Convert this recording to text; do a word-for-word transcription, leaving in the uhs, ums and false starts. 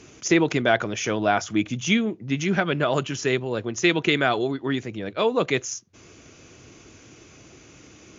Sable came back on the show last week. Did you did you have a knowledge of Sable? Like when Sable came out, what were you thinking? Like, oh look, it's